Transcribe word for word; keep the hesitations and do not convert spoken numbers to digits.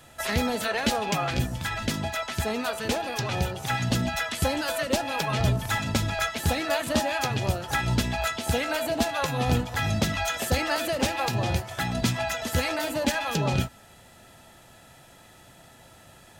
Same as it ever was. Same as it ever was. Same as it ever was. Same as it ever was. Same as it ever was. Same as it ever was. Same as it ever was.